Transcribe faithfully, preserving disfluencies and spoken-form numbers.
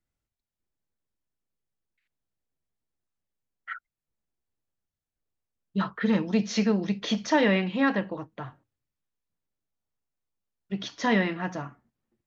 야, 그래. 우리 지금 우리 기차 여행 해야 될 것 같다. 우리 기차 여행 하자.